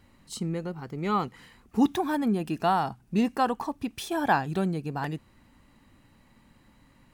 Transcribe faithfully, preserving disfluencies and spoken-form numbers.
진맥을 받으면 보통 하는 얘기가 밀가루 커피 피하라 이런 얘기 많이